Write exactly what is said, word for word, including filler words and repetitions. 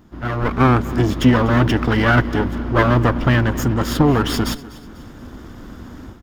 Our Earth is geologically active, while other planets in the solar system